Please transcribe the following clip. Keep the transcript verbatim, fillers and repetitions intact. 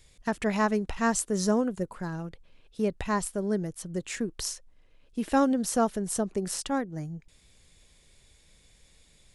After having passed the zone of the crowd, he had passed the limits of the troops. He found himself in something startling.